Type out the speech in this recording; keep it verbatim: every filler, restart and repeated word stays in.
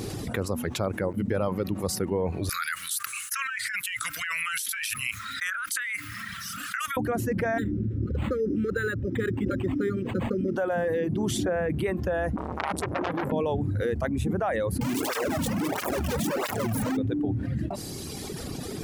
Każda fajczarka wybiera według własnego uznania gustu. Co najchętniej kupują mężczyźni? Raczej lubią klasykę. Są modele pokierki takie stojące, są modele dłuższe, gięte. Raczej panowie wolą, tak mi się wydaje, osobiście tego typu.